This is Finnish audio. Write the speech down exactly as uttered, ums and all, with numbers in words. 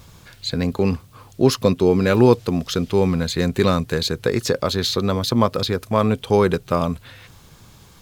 se niin kuin uskon tuominen ja luottamuksen tuominen siihen tilanteeseen, että itse asiassa nämä samat asiat vaan nyt hoidetaan